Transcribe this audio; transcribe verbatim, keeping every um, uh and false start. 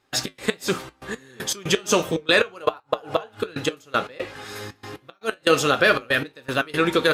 Es que es un, es un Johnson junglero. Bueno, va, va, va con el Johnson A P. Va con el Johnson A P, pero obviamente Cesnami es el único que